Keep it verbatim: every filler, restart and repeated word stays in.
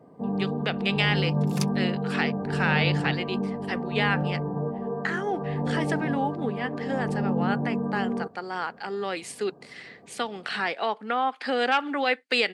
ยกแบบง่ายๆเลย เออ ขาย ขาย ขายอะไรดี ขายหมูย่าง เงี้ย อ้าว ใครจะไปรู้หมูย่างเธออาจจะแบบว่าแตกต่างจากตลาด อร่อยสุด ส่งขายออกนอก เธอร่ำรวยเปลี่ยน